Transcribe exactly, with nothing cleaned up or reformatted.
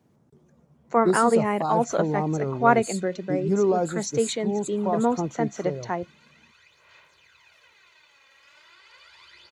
Formaldehyde also affects aquatic invertebrates, with crustaceans being the most sensitive type.